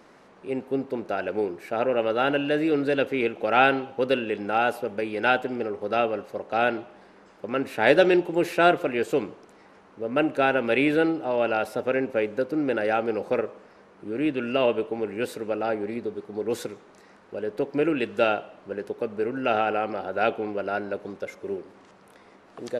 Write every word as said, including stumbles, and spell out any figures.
इन कुंतुम तालमून शहर रमज़ान अल्लज़ी उन्ज़िल फ़ीहिल क़ुरान हुदल लिन्नास व बय्यिनातिम मिनल हुदा वल फ़ुरक़ान फ़मन शहिदा मिनकुमुश शहर फ़लयसुम व मन कान मरीज़न अव अला सफ़रिन फ़इद्दतुन मिन अय्यामिन उख़र युरीदुल्लाहु बिकुमुल युस्र व ला युरीदु बिकुमुल उस्र व लितुकमिलुल इद्दा व लितुकब्बिरुल्लाह अला मा हदाकुम व लअल्लकुम तशकुरून। इनका